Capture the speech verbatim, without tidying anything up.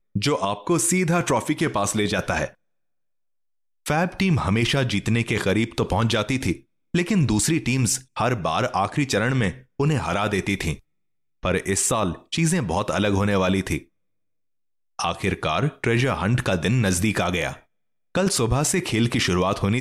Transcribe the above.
जो आपको सीधा ट्रॉफी के पास ले जाता है। फैब टीम हमेशा जीतने के करीब तो पहुंच जाती थी, लेकिन दूसरी टीम्स हर बार आखिरी चरण में उन्हें हरा देती थीं। पर इस साल चीजें बहुत अलग होने वाली थी। आखिरकार ट्रेजर हंट का दिन नजदीक आ गया। कल सुबह से खेल की शुरुआत होनी